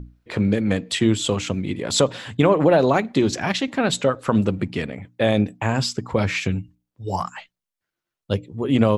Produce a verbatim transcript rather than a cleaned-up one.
commitment to social media. So, you know what, what I like to do is actually kind of start from the beginning and ask the question, why? Like, you know,